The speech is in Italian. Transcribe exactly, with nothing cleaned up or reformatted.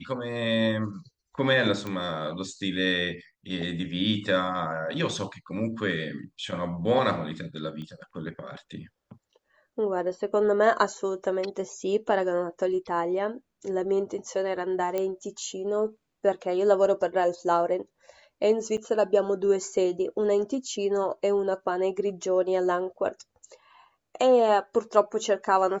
come, com'è la- insomma, lo stile eh, di vita? Io so che comunque c'è una buona qualità della vita da quelle parti. Guarda, secondo me assolutamente sì, paragonato all'Italia. La mia intenzione era andare in Ticino perché io lavoro per Ralph Lauren e in Svizzera abbiamo due sedi, una in Ticino e una qua nei Grigioni all'Anquart. E eh, purtroppo cercavano